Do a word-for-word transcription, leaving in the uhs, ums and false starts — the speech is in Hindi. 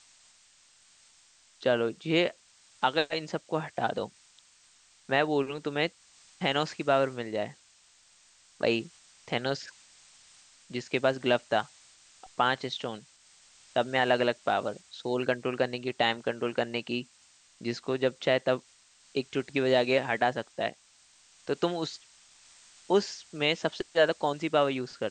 चलो ये, अगर इन सबको हटा दो, मैं बोल रहा हूँ तुम्हें थेनोस की पावर मिल जाए भाई। थेनोस जिसके पास ग्लव था, पांच स्टोन, सब में अलग अलग पावर, सोल कंट्रोल करने की, टाइम कंट्रोल करने की, जिसको जब चाहे तब एक चुटकी बजा के हटा सकता है। तो तुम उस उसमें सबसे ज्यादा कौन सी पावर यूज कर